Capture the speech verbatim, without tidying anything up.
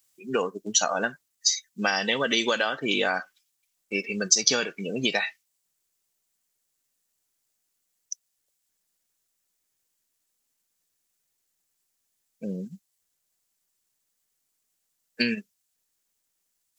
chuyển đội thì cũng sợ lắm. Mà nếu mà đi qua đó thì thì thì mình sẽ chơi được những gì ta? Ừ. Ừ.